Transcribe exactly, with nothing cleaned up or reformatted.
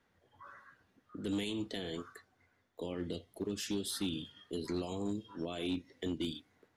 The main tank, called the Kuroshio-C, is long, wide and deep.